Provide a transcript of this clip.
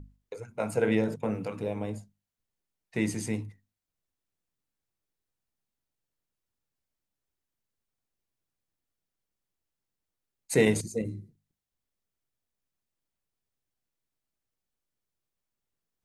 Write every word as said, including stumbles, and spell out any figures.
Esas están servidas con tortilla de maíz. Sí, sí, sí. Sí, sí, sí.